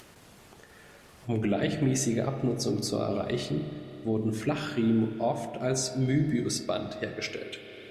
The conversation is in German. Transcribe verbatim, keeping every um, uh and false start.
Um gleichmäßige Abnutzung zu erreichen, wurden Flachriemen oft als Möbiusband hergestellt.